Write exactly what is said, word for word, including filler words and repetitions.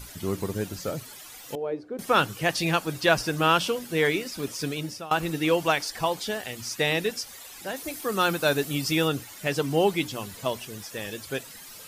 enjoyed what I've had to say. Always good fun catching up with Justin Marshall. There he is with some insight into the All Blacks culture and standards. Don't think for a moment, though, that New Zealand has a mortgage on culture and standards, but